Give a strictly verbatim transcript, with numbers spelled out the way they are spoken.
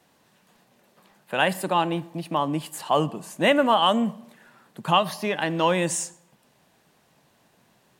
Vielleicht sogar nicht, nicht mal nichts Halbes. Nehmen wir mal an, du kaufst dir ein neues